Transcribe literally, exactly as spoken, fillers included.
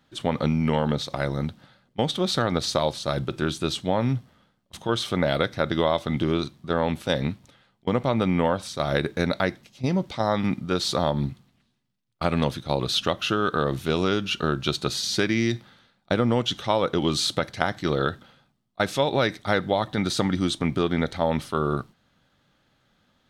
It's one enormous island. Most of us are on the south side, but there's this one, of course, fanatic, had to go off and do their own thing. Went up on the north side, and I came upon this, um, I don't know if you call it a structure or a village or just a city. I don't know what you call it. It was spectacular. I felt like I had walked into somebody who's been building a town for